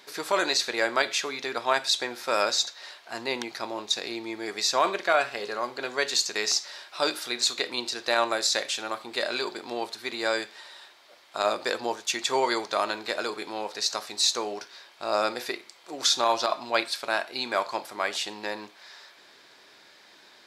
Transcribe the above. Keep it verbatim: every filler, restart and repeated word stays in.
If you're following this video, make sure you do the Hyperspin first and then you come on to Emu Movie. So I'm going to go ahead and I'm going to register this. Hopefully this will get me into the download section and I can get a little bit more of the video, uh, a bit more of the tutorial done and get a little bit more of this stuff installed. Um, if it all snarls up and waits for that email confirmation, then